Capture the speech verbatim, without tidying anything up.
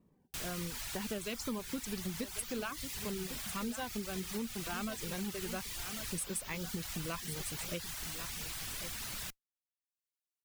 Ähm, da hat er selbst noch mal kurz über diesen Witz gelacht von Hamza, von seinem Sohn von damals, und dann hat er gesagt, das ist eigentlich nicht zum Lachen, das ist echt.